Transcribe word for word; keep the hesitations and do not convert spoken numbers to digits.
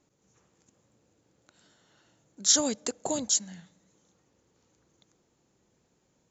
джой ты конченная